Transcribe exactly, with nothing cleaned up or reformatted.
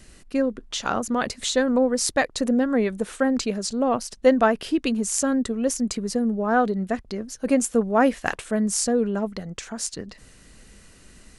Gilbert Charles might have shown more respect to the memory of the friend he has lost than by keeping his son to listen to his own wild invectives against the wife that friend so loved and trusted.